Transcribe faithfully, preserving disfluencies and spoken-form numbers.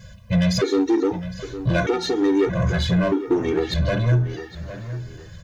En este sentido, la clase media profesional universitaria